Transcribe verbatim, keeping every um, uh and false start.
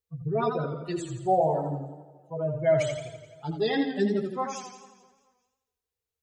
a brother is born for adversity. And then in the first